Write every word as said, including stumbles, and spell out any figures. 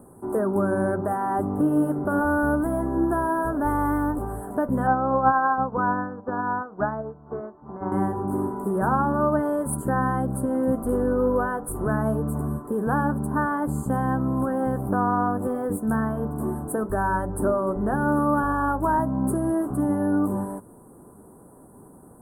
There were bad people in the land, but Noah was a righteous man. He always tried to do what's right. He loved Hashem with all his might. So God told Noah what to do.